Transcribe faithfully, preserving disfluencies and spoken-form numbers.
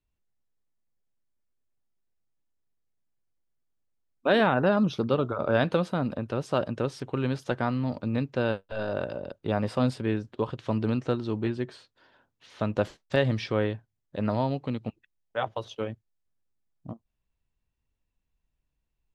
لا يا لا مش للدرجة، يعني انت مثلا انت بس انت بس كل ميزتك عنه ان انت آه، يعني ساينس بيزد واخد فاندمنتالز وبيزكس، فانت فاهم شوية، انما هو ممكن يكون بيحفظ شوية.